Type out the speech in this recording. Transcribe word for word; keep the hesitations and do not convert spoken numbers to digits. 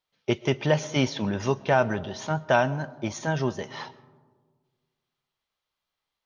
étaient placés sous le vocable de sainte Anne et saint Joseph.